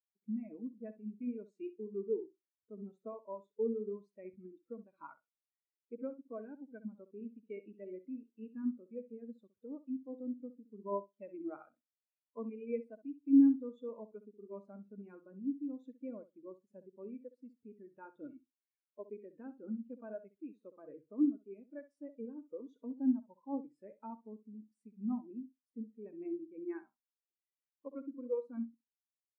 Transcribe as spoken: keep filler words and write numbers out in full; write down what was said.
νέου για την βίωση Ουλουρού, το γνωστό ως Uluru Statement from the Heart. Η πρώτη φορά που πραγματοποιήθηκε η τελετή ήταν το δύο χιλιάδες οκτώ υπό τον Πρωθυπουργό Kevin Rudd. Ομιλίες απίφθηναν τόσο ο Πρωθυπουργός Anthony Albanese όσο και ο αρχηγός της αντιπολίτευσης Peter Dutton. Ο Peter Dutton είχε παραδεχτεί στο παρελθόν ότι έπραξε λάθος όταν αποχώρησε από την συγγνώμη στην θλεμμένη γενιά. Ο Πρωθυπουργός